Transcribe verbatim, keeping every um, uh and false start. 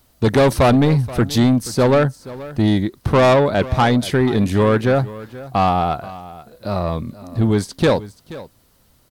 The GoFundMe for Gene Siller, the pro at Pine Tree in Georgia, uh, um, who was killed.